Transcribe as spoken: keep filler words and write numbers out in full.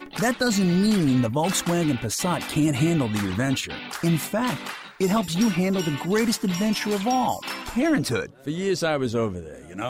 That doesn't mean the Volkswagen Passat can't handle the adventure. In fact, it helps you handle the greatest adventure of all, parenthood. For years I was over there, you know?